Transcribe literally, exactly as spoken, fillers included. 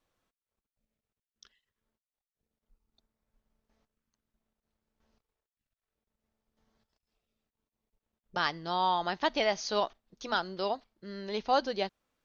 Ma no, ma infatti adesso ti mando mm, le foto di...